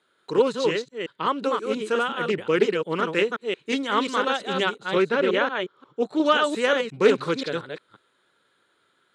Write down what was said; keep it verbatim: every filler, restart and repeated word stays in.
ᱠᱨᱳᱥ ᱡᱮ ᱟᱢ ᱫᱚ ᱤᱧ ᱥᱟᱞᱟᱜ ᱟᱹᱰᱤ ᱵᱟᱹᱲᱤᱡ, ᱚᱱᱟᱛᱮ ᱤᱧ ᱟᱢ ᱥᱟᱞᱟᱜ ᱤᱧᱟᱹᱜ ᱥᱚᱭᱫᱟ ᱨᱮᱭᱟᱜ ᱩᱠᱩᱣᱟᱜ ᱥᱮᱭᱟᱨ ᱵᱟᱹᱧ ᱠᱷᱚᱡ ᱠᱟᱱᱟ᱾